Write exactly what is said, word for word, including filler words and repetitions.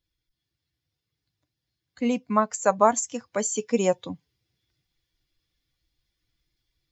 Клип Макса Барских «По секрету».